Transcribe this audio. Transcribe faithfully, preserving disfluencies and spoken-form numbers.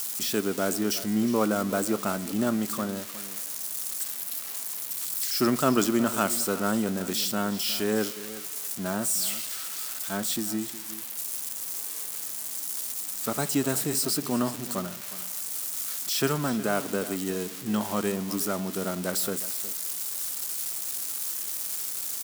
میشه، به بعضیاش میبالم، بعضیا غمگینم میکنه. شروع میکنم راجع به اینا حرف زدن یا نوشتن، شعر، نثر، هر چیزی، و بعد یه دفعه احساس گناه میکنم. چرا من دغدغه نهار امروزمو دارم در صورت